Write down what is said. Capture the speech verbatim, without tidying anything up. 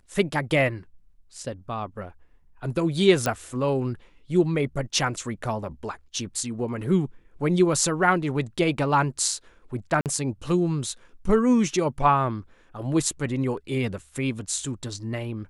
Think again, said Barbara, and though years have flown, you may perchance recall the black gypsy woman who, when you were surrounded with gay gallants, with dancing plumes, perused your palm, and whispered in your ear the favoured suitor's name.